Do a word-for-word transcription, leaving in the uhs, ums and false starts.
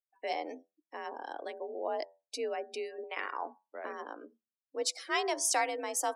happen? Uh, like, what do I do now? Right. Um, which kind of started my self